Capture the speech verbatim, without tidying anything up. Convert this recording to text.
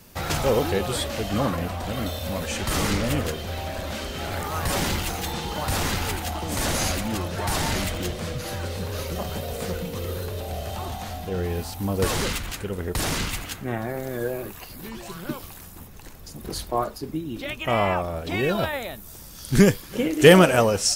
Oh, okay, just ignore me. I don't want to shoot you anyway. There he is. Mother, get over here. Nah, it's not the spot to be. Ah, uh, yeah. Damn it, Ellis.